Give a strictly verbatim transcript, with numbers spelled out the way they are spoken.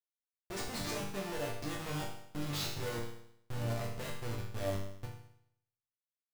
This is something that I did not used to uh, that was uh,